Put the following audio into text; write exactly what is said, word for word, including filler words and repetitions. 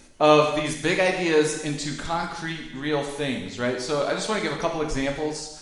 of these big ideas into concrete, real things, right? So I just want to give a couple examples